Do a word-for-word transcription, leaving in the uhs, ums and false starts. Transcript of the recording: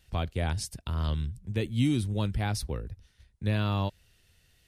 podcast um, that use one Password. Now,